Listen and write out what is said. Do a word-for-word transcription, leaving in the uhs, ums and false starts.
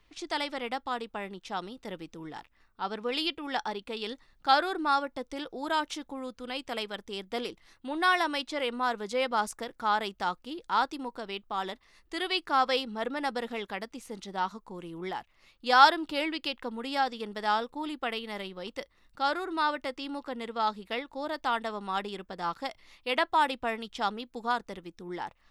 கட்சித் தலைவர் எடப்பாடி பழனிசாமி தெரிவித்துள்ளார். அவர் வெளியிட்டுள்ள அறிக்கையில், கரூர் மாவட்டத்தில் ஊராட்சி குழு துணைத் தலைவர் தேர்தலில் முன்னாள் அமைச்சர் எம் ஆர் விஜயபாஸ்கர் காரை தாக்கி அதிமுக வேட்பாளர் திருவிகாவை மர்ம நபர்கள் கடத்தி சென்றதாக கூறியுள்ளார். யாரும் கேள்வி கேட்க முடியாது என்பதால் கூலிப்படையினரை வைத்து கரூர் மாவட்ட திமுக நிர்வாகிகள் கோரத்தாண்டவம் ஆடியிருப்பதாக எடப்பாடி பழனிசாமி புகார் தெரிவித்துள்ளார்.